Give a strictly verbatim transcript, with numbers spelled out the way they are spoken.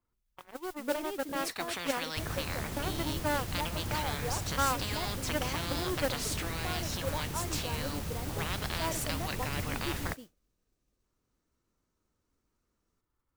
The scripture is really clear. The enemy comes to steal, to kill, and destroy. He wants to rob us of what God would offer.